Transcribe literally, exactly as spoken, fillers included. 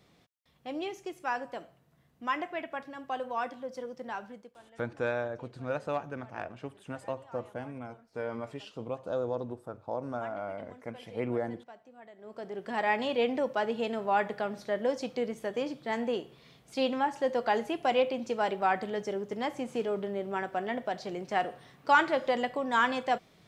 M news కి స్వాగతం. మండపేట పట్టణం పలు వార్డుల్లో జరుగుతున్న అభివృద్ధి పనులు. فانت كنت في مدرسه واحده ما شفتش ناس اكتر فاهم ما فيش خبرات قوي برضه فالحوار ما كانش حلو يعني. పత్తివాడ నూక దుర్గారాణి రెండు పదిహేను వార్డు కౌన్సిలర్లు చిట్టూరి సతీష్ గ్రంథి శ్రీనివాస్లతో కలిసి పర్యటించి వారి వార్డుల్లో జరుగుతున్న సీసీ రోడ్డు నిర్మాణ పనులను పరిశీలించారు. కాంట్రాక్టర్లకు నాణ్యత